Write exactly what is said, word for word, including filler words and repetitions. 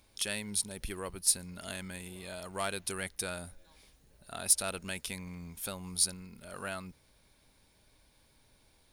James Napier-Robertson. I am a uh, writer-director. I started making films in around